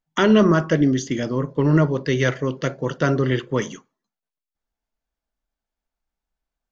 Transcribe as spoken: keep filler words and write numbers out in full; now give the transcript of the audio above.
Ana mata al investigador con una botella rota cortándole el cuello.